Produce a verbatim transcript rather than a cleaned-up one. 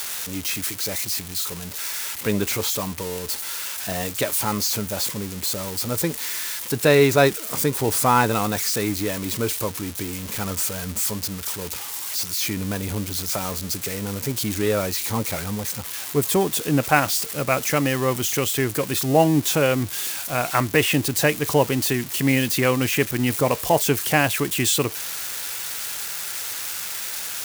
New chief executive who's come in, bring the trust on board, uh, get fans to invest money themselves. And I think the days, like, I think we'll find in our next A G M, he's most probably been kind of um, funding the club to the tune of many hundreds of thousands again, and I think he's realised he can't carry on like that. We've talked in the past about Tranmere Rovers Trust, who've got this long-term uh, ambition to take the club into community ownership, and you've got a pot of cash which is sort of